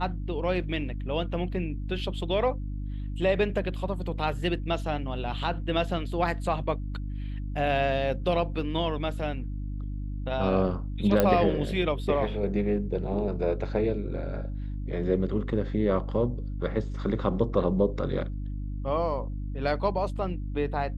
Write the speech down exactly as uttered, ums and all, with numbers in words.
حد قريب منك. لو انت ممكن تشرب سيجاره تلاقي بنتك اتخطفت واتعذبت مثلا، ولا حد مثلا واحد صاحبك آه، اتضرب بالنار مثلا. اه لا دي فبشوفها ح- مثيرة دي بصراحة. حلوة دي جدا. اه ده تخيل، آه، يعني زي ما تقول كده في عقاب بحيث تخليك هتبطل هتبطل يعني. اه العقاب اصلا بتاعت